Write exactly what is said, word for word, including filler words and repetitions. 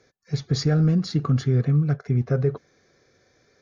Especialment si considerem l'activitat de consum.